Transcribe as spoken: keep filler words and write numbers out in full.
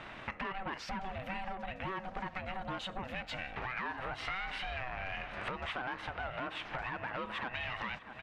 Caio Marcelo Oliveira, obrigado por atender o nosso convite. Obrigado a você, senhor. Vamos falar sobre os nossos programas Novos Caminhos, né?